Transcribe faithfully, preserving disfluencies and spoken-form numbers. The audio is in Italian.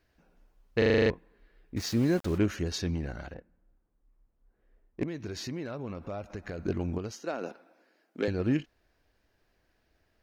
E il seminatore uscì a seminare. E mentre seminava una parte cadde lungo la strada. Vennero